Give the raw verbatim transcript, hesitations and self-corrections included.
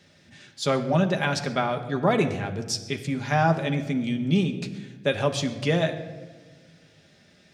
So I wanted to ask about your writing habits, if you have anything unique that helps you get